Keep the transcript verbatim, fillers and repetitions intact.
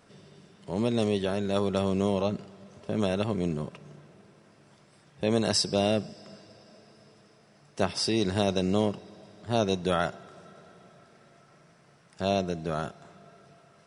ومن لم يجعل الله له نورا فما له من نور. فمن أسباب تحصيل هذا النور هذا الدعاء هذا الدعاء